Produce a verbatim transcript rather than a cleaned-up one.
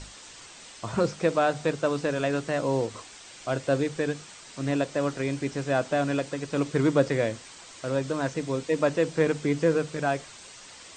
और उसके बाद फिर तब उसे रियलाइज होता है ओ, और तभी फिर उन्हें लगता है वो ट्रेन पीछे से आता है, उन्हें लगता है कि चलो फिर भी बच गए, और वो एकदम ऐसे ही बोलते ही बचे, फिर पीछे से फिर आ